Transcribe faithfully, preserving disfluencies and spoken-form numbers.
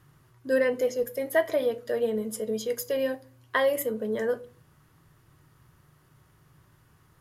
Durante su extensa trayectoria en el servicio exterior ha desempeñado